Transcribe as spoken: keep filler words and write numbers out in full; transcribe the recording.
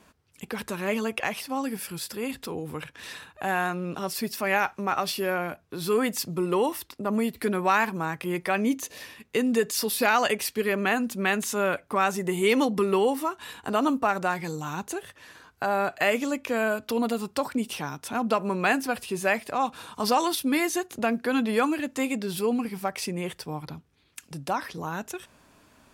Ik werd daar eigenlijk echt wel gefrustreerd over. En had zoiets van, ja, maar als je zoiets belooft, dan moet je het kunnen waarmaken. Je kan niet in dit sociale experiment mensen quasi de hemel beloven en dan een paar dagen later uh, eigenlijk uh, tonen dat het toch niet gaat. Hè. Op dat moment werd gezegd, oh, als alles mee zit, dan kunnen de jongeren tegen de zomer gevaccineerd worden. De dag later